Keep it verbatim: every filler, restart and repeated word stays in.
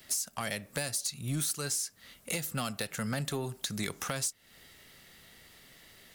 are at best useless, if not detrimental, to the oppressed.